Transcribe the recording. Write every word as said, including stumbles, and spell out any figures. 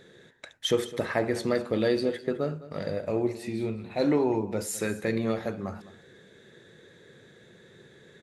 شفت حاجة اسمها ايكولايزر كده، آه، أول سيزون حلو بس تاني واحد ما